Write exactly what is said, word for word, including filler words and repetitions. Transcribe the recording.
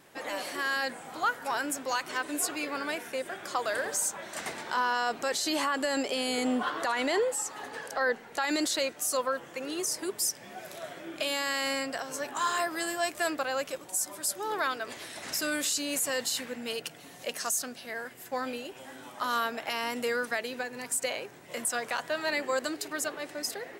I had black ones. Black happens to be one of my favorite colors, uh, but she had them in diamonds, or diamond-shaped silver thingies, hoops. And I was like, oh, I really like them, but I like it with the silver swirl around them. So she said she would make a custom pair for me, um, and they were ready by the next day. And so I got them and I wore them to present my poster.